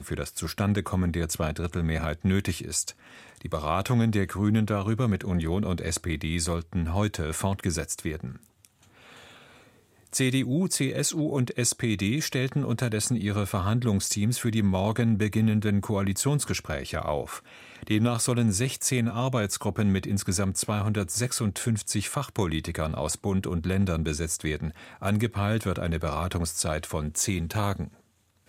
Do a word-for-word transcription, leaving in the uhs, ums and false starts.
für das Zustandekommen der Zweidrittelmehrheit nötig ist. Die Beratungen der Grünen darüber mit Union und S P D sollten heute fortgesetzt werden. C D U, C S U und S P D stellten unterdessen ihre Verhandlungsteams für die morgen beginnenden Koalitionsgespräche auf. Demnach sollen sechzehn Arbeitsgruppen mit insgesamt zweihundertsechsundfünfzig Fachpolitikern aus Bund und Ländern besetzt werden. Angepeilt wird eine Beratungszeit von zehn Tagen.